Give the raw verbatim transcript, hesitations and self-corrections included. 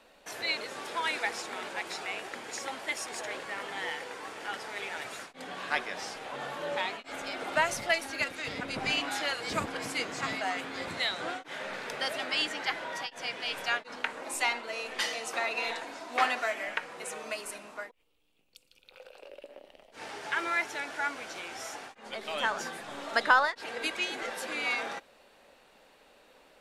This food is a Thai restaurant actually, which is on Thistle Street down there. That was really nice. Haggis. Haggis. Best place to get food. Have you been to the Chocolate Soup Cafe? No. There's an amazing jacket potato place down. Assembly is very good. Whataburger is an amazing burger. Amaretto and cranberry juice. If you tell us. McCullen? Have you been to